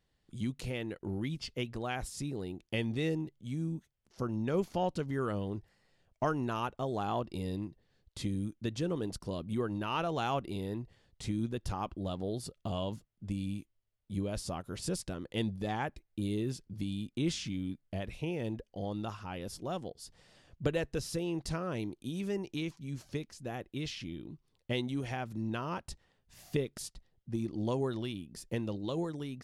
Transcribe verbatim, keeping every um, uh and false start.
you can reach a glass ceiling, and then you, for no fault of your own, are not allowed in to the gentleman's club. You are not allowed in to the top levels of the U S soccer system. And that is the issue at hand on the highest levels. But at the same time, even if you fix that issue and you have not fixed the lower leagues, and the lower leagues